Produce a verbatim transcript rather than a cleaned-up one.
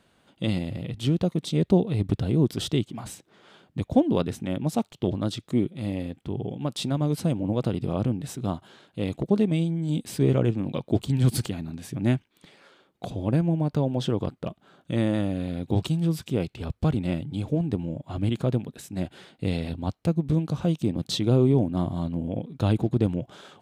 えー、住宅地へと、えー、舞台を移していきます。で今度はですね、まあ、さっきと同じく、えーとまあ、血生臭い物語ではあるんですが、えー、ここでメインに据えられるのがご近所付き合いなんですよね。これもまた面白かった。えー、ご近所付き合いってやっぱりね、日本でもアメリカでもですね、えー、全く文化背景の違うようなあの外国でも